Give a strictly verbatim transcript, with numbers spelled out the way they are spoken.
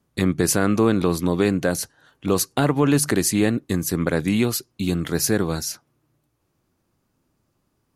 Empezando en los noventas, los árboles crecían en sembradíos y en reservas.